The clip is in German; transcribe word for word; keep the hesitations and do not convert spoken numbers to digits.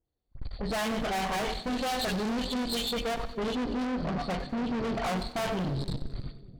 Seine drei Halbbruder verbündeten sich jedoch gegen ihn und vertrieben ihn aus Paris.